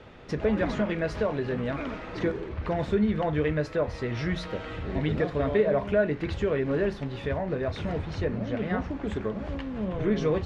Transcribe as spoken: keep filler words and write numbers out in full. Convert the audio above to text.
C'est pas une version remastered les amis, hein. Parce que quand Sony vend du remastered c'est juste en mille quatre-vingts p, alors que là les textures et les modèles sont différents de la version officielle. Donc j'ai rien. Je que c'est pas mal. Je voulais que je retire